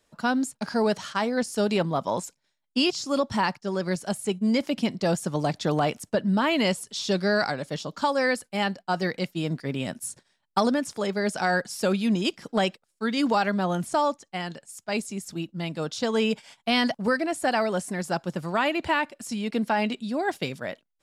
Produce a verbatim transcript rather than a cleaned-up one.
outcomes occur with higher sodium levels. Each little pack delivers a significant dose of electrolytes, but minus sugar, artificial colors, and other iffy ingredients. Element's flavors are so unique, like fruity watermelon salt and spicy sweet mango chili. And we're going to set our listeners up with a variety pack so you can find your favorite.